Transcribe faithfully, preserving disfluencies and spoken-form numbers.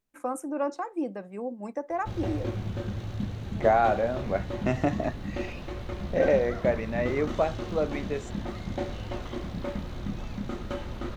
infância e durante a vida, viu? Muita terapia. Caramba! É, Karina, eu particularmente assim